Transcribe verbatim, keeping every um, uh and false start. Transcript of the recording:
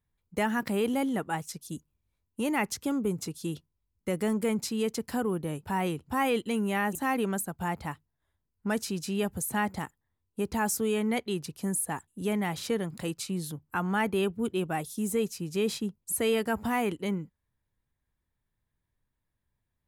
don haka ya lallaɓa ciki. Yana cikin bincike, da ganganci ya ci karo da fayil. Fayil ɗin ya sare masa fata. Maciji ya fusata, ya taso ya naɗe jikinsa yana shirin kai cizo, amma da ya buɗe baki zai cije shi, sai ya ga fayil ɗin